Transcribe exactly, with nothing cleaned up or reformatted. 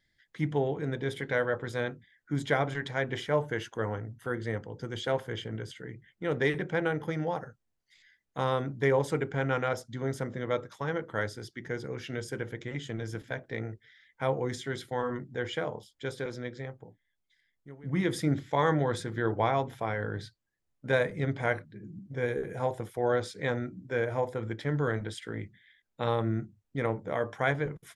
people in the district I represent whose jobs are tied to shellfish growing, for example, to the shellfish industry. You know, they depend on clean water. Um, they also depend on us doing something about the climate crisis because ocean acidification is affecting how oysters form their shells, just as an example. You know, we have seen far more severe wildfires that impact the health of forests and the health of the timber industry. Um, you know, our private